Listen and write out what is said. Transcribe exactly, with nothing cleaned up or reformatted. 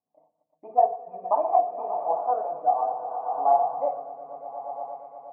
Because you might have seen or heard of dogs like this.